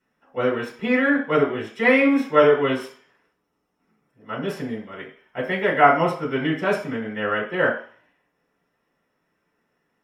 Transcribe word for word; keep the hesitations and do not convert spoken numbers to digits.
Whether it was Peter, whether it was James, whether it was... Am I missing anybody? I think I got most of the New Testament in there right there.